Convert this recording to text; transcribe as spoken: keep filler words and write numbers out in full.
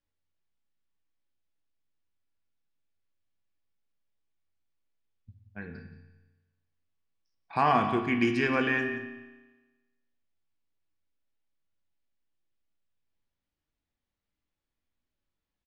हाँ, क्योंकि डीजे वाले।